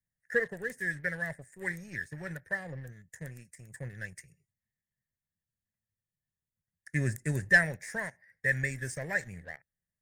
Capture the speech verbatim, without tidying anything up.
Critical race theory has been around for forty years. It wasn't a problem in twenty eighteen, twenty nineteen. It was, it was Donald Trump that made this a lightning rod.